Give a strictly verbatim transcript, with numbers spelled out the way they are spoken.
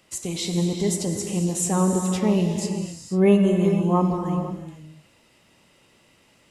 Station in the distance came the sound of trains, ringing and rumbling.